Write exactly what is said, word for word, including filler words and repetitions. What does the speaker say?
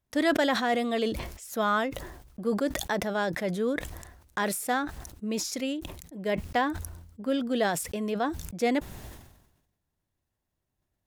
മധുരപലഹാരങ്ങളിൽ സ്വാൾ, ഗുഗുത് അഥവാ ഖജൂർ, അർസ, മിശ്രി, ഗട്ട, ഗുൽഗുലാസ് എന്നിവ ജനപ്രിയമാണ്.